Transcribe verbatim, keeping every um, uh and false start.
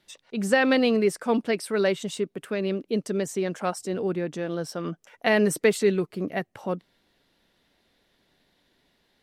examining this complex relationship between intimacy and trust in audio journalism, and especially looking at pod